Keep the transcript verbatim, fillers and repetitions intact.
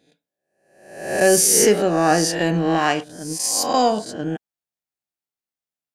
civilized, enlightened, thought and